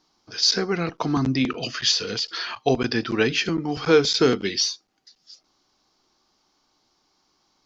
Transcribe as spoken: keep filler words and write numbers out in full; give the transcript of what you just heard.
Several commanding officers over the duration of her service.